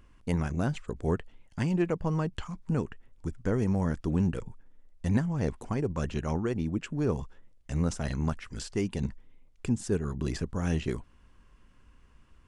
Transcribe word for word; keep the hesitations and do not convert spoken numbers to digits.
In my last report, I ended up on my top note with Barrymore at the window, and now I have quite a budget already which will, unless I am much mistaken, considerably surprise you.